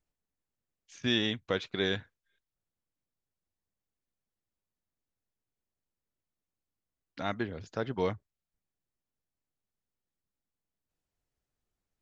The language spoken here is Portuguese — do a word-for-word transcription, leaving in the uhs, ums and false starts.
Sim, pode crer. Ah, beleza, tá de boa.